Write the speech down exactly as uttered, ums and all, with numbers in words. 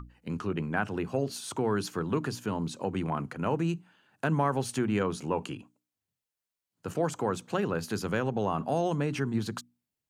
including Natalie Holt's scores for Lucasfilm's Obi-Wan Kenobi and Marvel Studios' Loki. The Four Scores playlist is available on all major music